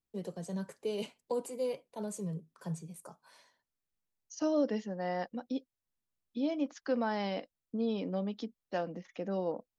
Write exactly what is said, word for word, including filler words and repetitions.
るとかじゃなくて、お家で楽しむ感じですか？そうですね。まあ、い、家に着く前に飲み切っちゃうんですけど、